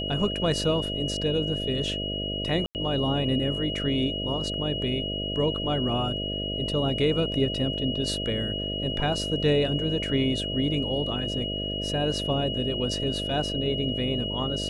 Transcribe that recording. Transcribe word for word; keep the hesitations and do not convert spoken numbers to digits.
I hooked myself instead of the fish, tangled my line in every tree, lost my bait, broke my rod, until I gave up the attempt in despair, and passed the day under the trees reading old Isaac, satisfied that it was his fascinating vein of honest